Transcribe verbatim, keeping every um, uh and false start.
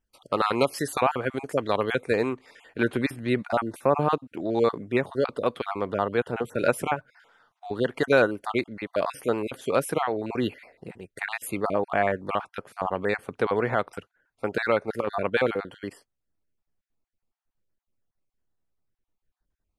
انا عن نفسي الصراحه بحب نطلع بالعربيات، لان الاتوبيس بيبقى مفرهد وبياخد وقت اطول، لما بالعربيات هنوصل اسرع، وغير كده الطريق بيبقى اصلا نفسه اسرع ومريح، يعني كراسي بقى وقاعد براحتك في العربيه فبتبقى مريحه اكتر. فانت ايه رايك، نطلع بالعربيه ولا بالاتوبيس؟